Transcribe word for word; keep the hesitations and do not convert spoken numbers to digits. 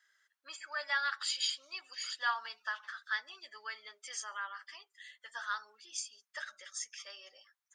Mi twala aqcic-nni bu teflaɣmin tarqaqanin d wallen tizraraqin, dɣa ul-is yeddeqdeq seg tayri.